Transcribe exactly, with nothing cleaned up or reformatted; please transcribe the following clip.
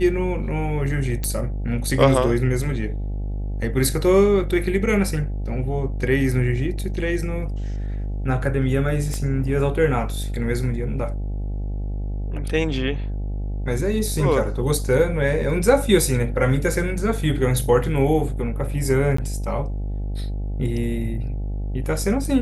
e no, no jiu-jitsu, sabe? Não consigo ir nos Aham. dois no mesmo dia. Aí por isso que eu tô, tô equilibrando, assim. Então eu vou três no jiu-jitsu e três no, na academia, mas assim, em dias alternados, que no mesmo dia não dá. Entendi. Mas é isso, sim, Pô, cara. Eu tô gostando. É, é um desafio, assim, né? Pra mim tá sendo um desafio, porque é um esporte novo, que eu nunca fiz antes e tal. E, e tá sendo assim.